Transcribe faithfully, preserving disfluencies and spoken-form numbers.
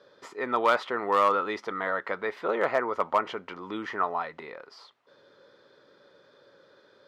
In the Western world, at least America, they fill your head with a bunch of delusional ideas.